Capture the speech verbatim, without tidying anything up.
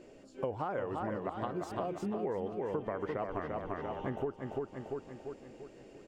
Ohio is one of the hottest spots in the world for barbershop harmony. And court and court and court and court and court.